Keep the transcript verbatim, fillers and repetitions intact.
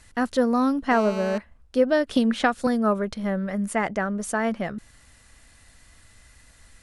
After long palaver, Gibba came shuffling over to him and sat down beside him.